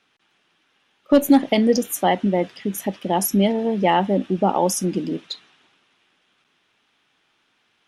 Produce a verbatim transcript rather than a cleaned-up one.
Kurz nach Ende des Zweiten Weltkriegs hat Grass mehrere Jahre in Oberaußem gelebt.